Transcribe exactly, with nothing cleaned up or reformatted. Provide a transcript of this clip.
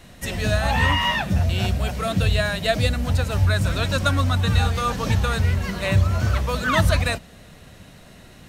Principio de año y muy pronto ya, ya vienen muchas sorpresas. Ahorita estamos manteniendo todo un poquito en, en, en no secreto.